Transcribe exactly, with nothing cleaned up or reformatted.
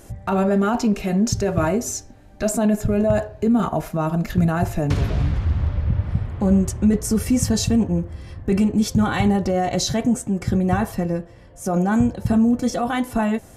Aber wer Martin kennt, der weiß, dass seine Thriller immer auf wahren Kriminalfällen beruhen. Und mit Sophies Verschwinden beginnt nicht nur einer der erschreckendsten Kriminalfälle, sondern vermutlich auch ein Fall,